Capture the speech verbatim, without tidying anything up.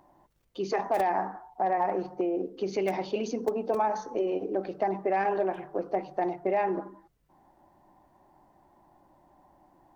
quizás para, para este, que se les agilice un poquito más eh, lo que están esperando, las respuestas que están esperando.